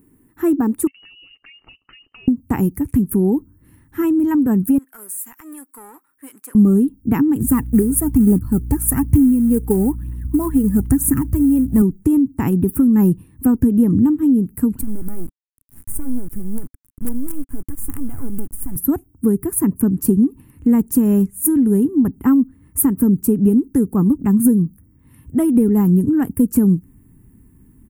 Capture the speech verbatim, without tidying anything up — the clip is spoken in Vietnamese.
hay bám trụ tại các thành phố. hai mươi lăm đoàn viên ở xã Như Cố, huyện Chợ Mới đã mạnh dạn đứng ra thành lập Hợp tác xã Thanh niên Như Cố, mô hình hợp tác xã thanh niên đầu tiên tại địa phương này vào thời điểm năm hai nghìn không trăm mười bảy. Sau nhiều thử nghiệm, đến nay hợp tác xã đã ổn định sản xuất với các sản phẩm chính là chè, dưa lưới, mật ong, sản phẩm chế biến từ quả mướp đắng rừng. Đây đều là những loại cây trồng